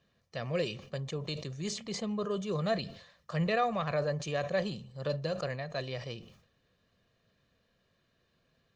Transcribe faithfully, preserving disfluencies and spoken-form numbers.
त्यामुळे पंचवटीत वीस डिसेंबर रोजी होणारी खंडेराव महाराजांची यात्राही रद्द करण्यात आली आहे.